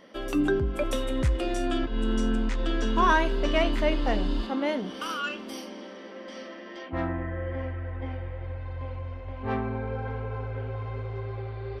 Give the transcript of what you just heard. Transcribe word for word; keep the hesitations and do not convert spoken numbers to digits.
Hi, the gate's open. Come in. Hi.